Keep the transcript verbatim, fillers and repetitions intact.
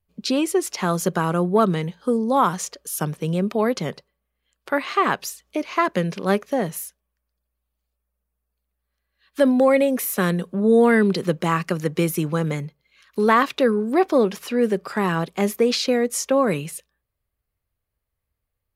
Jesus tells about a woman who lost something important. Perhaps it happened like this. The morning sun warmed the back of the busy women. Laughter rippled through the crowd as they shared stories.